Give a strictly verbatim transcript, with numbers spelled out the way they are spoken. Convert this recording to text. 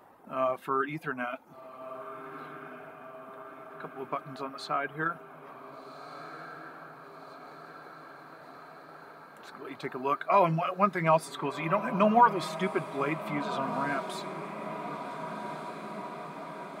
uh, for Ethernet. A couple of buttons on the side here. Just let you take a look. Oh, and one thing else that's cool is you don't have no more of those stupid blade fuses on ramps.